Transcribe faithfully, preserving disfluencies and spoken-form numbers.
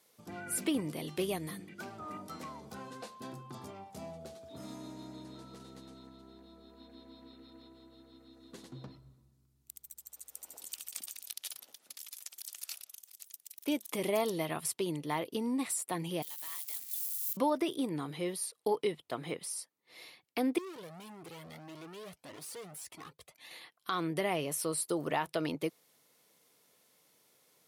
Spindelbenen. Det dräller av spindlar i nästan hela världen, både inomhus och utomhus. En del är mindre än en millimeter och syns knappt. Andra är så stora att de inte...